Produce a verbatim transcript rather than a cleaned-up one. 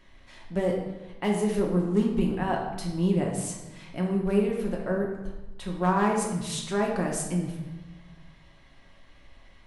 but as if it were leaping up to meet us, and we waited for the earth to rise and strike us in